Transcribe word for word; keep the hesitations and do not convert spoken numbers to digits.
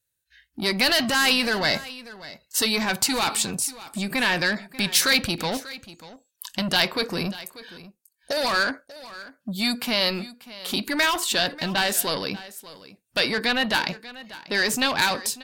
You're gonna die either way. So you have two options. You can either betray people and die quickly, or you can keep your mouth shut and die slowly. But you're gonna die. There is no out.